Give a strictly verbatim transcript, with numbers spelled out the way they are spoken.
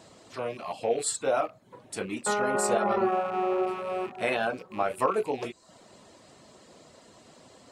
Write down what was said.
turn a whole step to meet string seven, and my vertical lead